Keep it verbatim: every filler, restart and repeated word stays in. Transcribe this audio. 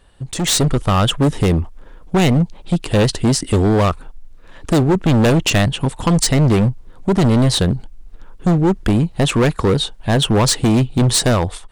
to sympathise with him when he cursed his ill luck. There would be no chance of contending with an innocent who would be as reckless as was he himself.